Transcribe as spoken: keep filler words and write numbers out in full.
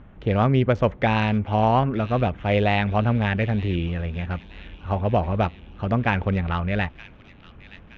เขียนว่ามีประสบการณ์พร้อมแล้วก็แบบไฟแรงพร้อมทำงานได้ทันทีอะไรเงี้ยครับเขาเขาบอกว่าแบบเขาต้องการคนอย่างเราเนี่ยแหละ